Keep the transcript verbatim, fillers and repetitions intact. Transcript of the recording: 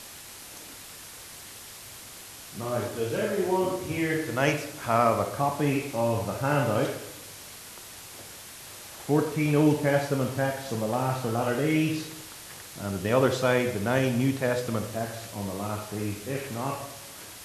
Now, does everyone here tonight have a copy of the handout? fourteen Old Testament texts on the last or latter days, and on the other side, the nine New Testament texts on the last days. If not,